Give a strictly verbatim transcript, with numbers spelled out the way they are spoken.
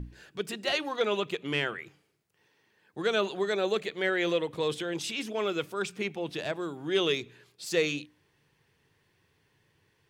But today we're going to look at Mary. We're going to we're going to look at Mary a little closer, and she's one of the first people to ever really say